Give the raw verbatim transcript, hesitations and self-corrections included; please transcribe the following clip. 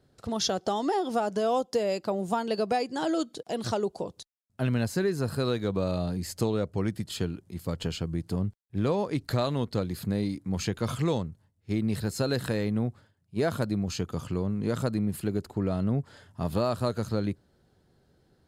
כמו שאתה אומר, והדעות כמובן לגבי ההתנהלות הן חלוקות. אני מנסה להיזכר רגע בהיסטוריה הפוליטית של יפעת שאשא ביטון. לא הכרנו אותה לפני משה כחלון. היא נכנסה לחיינו יחד עם משה כחלון, יחד עם מפלגת כולנו, עברה אחר כך לליכוד.